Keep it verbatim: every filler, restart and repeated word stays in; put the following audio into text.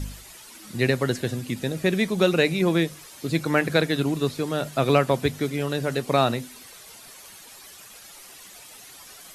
ਜਿਹੜੇ ਆਪਾਂ ਡਿਸਕਸ਼ਨ ਕੀਤੇ ਨੇ। ਫਿਰ ਵੀ ਕੋਈ ਗੱਲ ਰਹਿ ਗਈ ਹੋਵੇ ਤੁਸੀਂ ਕਮੈਂਟ ਕਰਕੇ ਜ਼ਰੂਰ ਦੱਸਿਓ। ਮੈਂ ਅਗਲਾ ਟੌਪਿਕ, ਕਿਉਂਕਿ ਉਹਨੇ ਸਾਡੇ ਭਰਾ ਨੇ